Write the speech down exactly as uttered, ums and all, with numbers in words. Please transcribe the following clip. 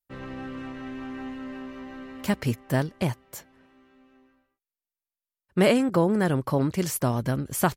Kapitel ett. Med en gång när de kom till staden satte